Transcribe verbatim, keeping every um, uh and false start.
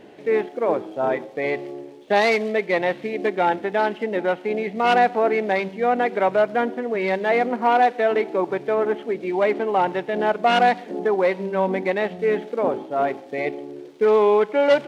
His cross-side bait. Sein McGuinness, he began to dance, he never seen his mother for he meant you and a grubber dancing we and iron horror till he go but to the sweetie wife and landed in her barra. The wedding no McGuinness, his cross-side bait. Toot-toot.